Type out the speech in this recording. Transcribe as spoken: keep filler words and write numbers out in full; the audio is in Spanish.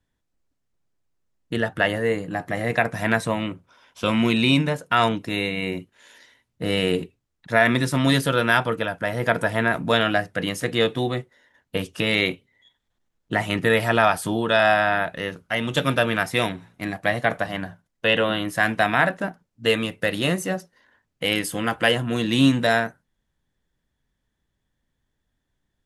Y las playas de, las playas de Cartagena son, son muy lindas, aunque eh, realmente son muy desordenadas porque las playas de Cartagena, bueno, la experiencia que yo tuve es que la gente deja la basura, eh, hay mucha contaminación en las playas de Cartagena, pero en Santa Marta, de mis experiencias, eh, son unas playas muy lindas.